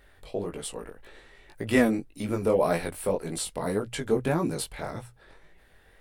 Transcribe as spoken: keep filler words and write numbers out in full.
bipolar disorder. Again, even though I had felt inspired to go down this path,